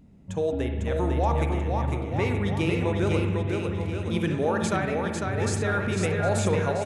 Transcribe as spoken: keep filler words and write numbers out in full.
Told they'd never walk again, walk again, may regain mobility. Even more exciting, this therapy may also help